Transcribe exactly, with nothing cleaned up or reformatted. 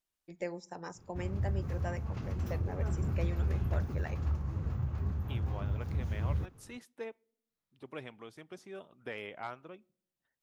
te gusta más? Coméntame y trata de convencerme a ver si es que hay uno mejor que el iPhone. Y bueno, creo que mejor no existe. Yo, por ejemplo, siempre he sido de Android.